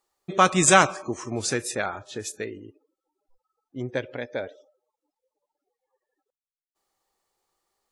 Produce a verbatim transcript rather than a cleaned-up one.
empatizat cu frumusețea acestei interpretări.